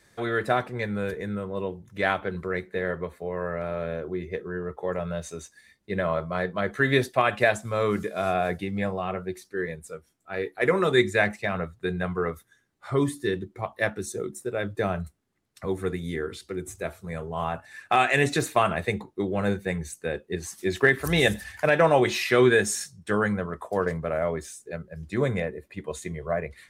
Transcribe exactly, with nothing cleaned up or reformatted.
We were talking in the in the little gap and break there before uh, we hit re-record on this. Is you know my my previous podcast mode uh, gave me a lot of experience of I I don't know the exact count of the number of hosted po- episodes that I've done over the years, but it's definitely a lot, uh, and it's just fun. I think one of the things that is is great for me, and and I don't always show this during the recording, but I always am, am doing it if people see me writing.